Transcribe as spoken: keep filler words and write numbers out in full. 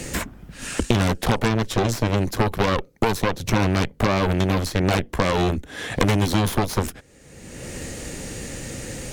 you know, top amateurs and then talk about what it's like to try and make pro, and then obviously make pro, and, and then there's all sorts of